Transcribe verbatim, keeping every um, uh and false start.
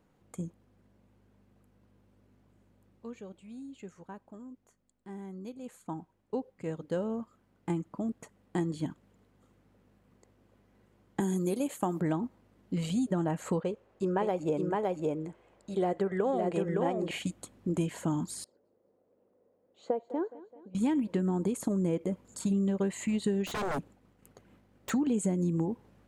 Aujourd'hui, je vous raconte Un éléphant au cœur d'or, un conte indien. Un éléphant blanc vit dans la forêt himalayenne. himalayenne. Il a de longues, a de et longues magnifiques défenses. Chacun vient lui demander son aide qu'il ne refuse jamais. Tous les animaux